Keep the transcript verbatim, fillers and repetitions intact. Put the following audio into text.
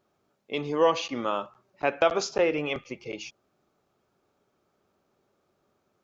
in Hiroshima had devastating implications.